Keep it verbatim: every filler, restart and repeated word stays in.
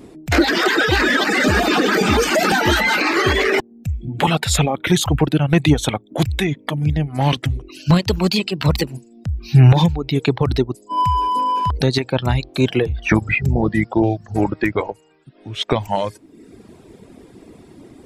बोला था साला अखिलेश को वोट देना, नहीं दिया साला, कुत्ते कमीने मार दूंगा। मैं तो मोदी के वोट देबू, महा मोदी के वोट देबू, तजे करना है कर ले। जो भी मोदी को वोट देगा उसका हाथ